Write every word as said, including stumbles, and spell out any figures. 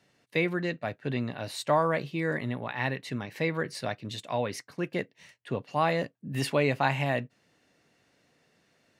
favored it by putting a star right here, and it will add it to my favorites, so I can just always click it to apply it. This way, if I had